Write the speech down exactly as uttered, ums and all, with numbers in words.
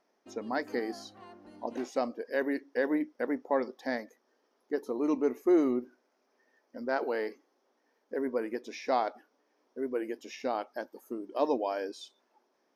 So in my case, I'll do some to every every every part of the tank gets a little bit of food, and that way everybody gets a shot. Everybody gets a shot at the food. Otherwise,